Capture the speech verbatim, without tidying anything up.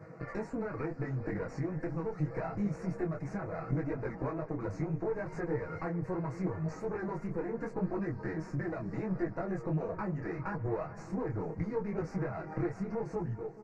Es una red de integración tecnológica y sistematizada, mediante el cual la población puede acceder a información sobre los diferentes componentes del ambiente, tales como aire, agua, suelo, biodiversidad, residuos sólidos.